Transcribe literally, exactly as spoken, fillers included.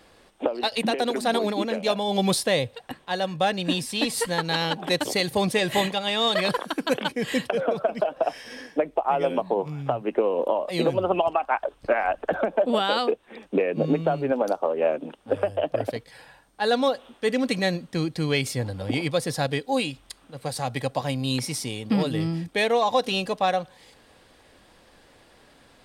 Sabi, itatanong ko sana unang-unang, hindi ako mangungumusta eh. Alam ba ni Missus na nag-cellphone-cellphone ka ngayon? Nagpaalam ako. Sabi ko, oh, sino mo na sa mga bata? Wow. Then, mm. nagsabi naman ako, yan. uh, perfect. Alam mo, pwede mo tignan two, two ways yan. Ano? Yung iba sasabi, uy, nagpasabi ka pa kay Missus eh. Mm-hmm. eh. Pero ako, tingin ko parang,